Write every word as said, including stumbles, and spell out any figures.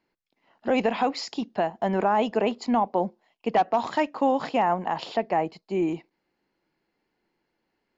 Roedd yr howscipar yn wraig reit nobl, gyda bochau coch iawn a llygaid du.